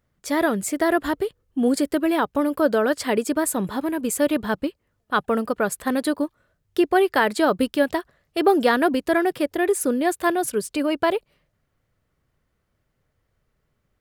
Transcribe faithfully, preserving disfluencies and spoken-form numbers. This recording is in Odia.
ଚା'ର ଅଂଶୀଦାର ଭାବେ, ମୁଁ ଯେତେବେଳେ ଆପଣଙ୍କ ଦଳ ଛାଡ଼ିଯିବା ସମ୍ଭାବନା ବିଷୟରେ ଭାବେ, ଆପଣଙ୍କ ପ୍ରସ୍ଥାନ ଯୋଗୁଁ କିପରି କାର୍ଯ୍ୟ ଅଭିଜ୍ଞତା ଏବଂ ଜ୍ଞାନ ବିତରଣ କ୍ଷେତ୍ରରେ ଶୂନ୍ୟସ୍ଥାନ ସୃଷ୍ଟି ହୋଇପାରେ